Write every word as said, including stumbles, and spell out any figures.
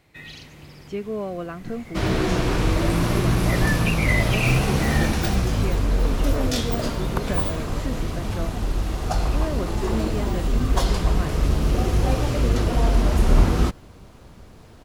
结果我狼吞虎咽，却在那边足足等了四十分钟，因为我是那边的第一个订换。